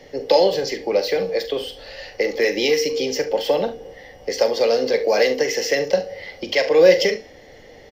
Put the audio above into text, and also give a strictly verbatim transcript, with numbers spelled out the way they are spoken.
todos en circulación, estos entre diez y quince por zona, estamos hablando entre cuarenta y sesenta, y que aprovechen